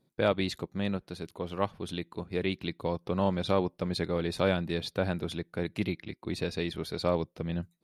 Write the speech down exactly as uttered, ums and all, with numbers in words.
Peapiiskop meenutas, et koos rahvusliku ja riikliku autonoomia saavutamisega oli sajandi eest tähenduslik ka kirikliku iseseisvuse saavutamine.